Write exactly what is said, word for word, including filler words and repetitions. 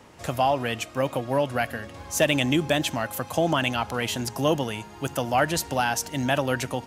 Cavall Ridge broke a world record, setting a new benchmark for coal mining operations globally with the largest blast in metallurgical